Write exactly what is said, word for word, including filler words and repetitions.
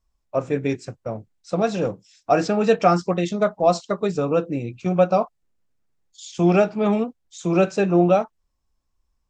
और फिर बेच सकता हूँ, समझ रहे हो। और इसमें मुझे ट्रांसपोर्टेशन का कॉस्ट का कोई जरूरत नहीं है, क्यों बताओ। सूरत में हूँ, सूरत से लूंगा,